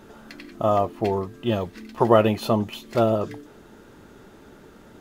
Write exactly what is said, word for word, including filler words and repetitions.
uh, for, you know, providing some uh,